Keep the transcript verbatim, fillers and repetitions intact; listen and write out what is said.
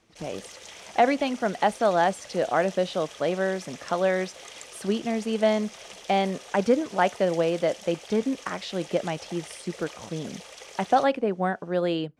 taste. Everything from S L S to artificial flavors and colors, sweeteners even. And I didn't like the way that they didn't actually get my teeth super clean. I felt like they weren't really